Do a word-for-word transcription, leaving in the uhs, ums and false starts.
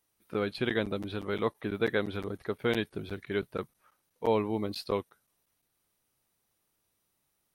vaid sirgendamisel või lokkide tegemisel, vaid ka föönitamisel, kirjutab All Women's Talk.